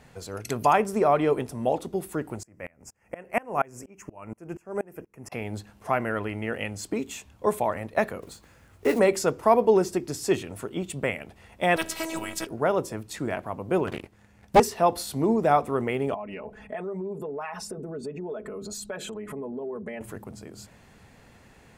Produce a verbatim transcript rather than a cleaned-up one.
divides the audio into multiple frequency bands and analyzes each one to determine if it contains primarily near-end speech or far-end echoes. It makes a probabilistic decision for each band and attenuates it relative to that probability. This helps smooth out the remaining audio and remove the last of the residual echoes, especially from the lower band frequencies.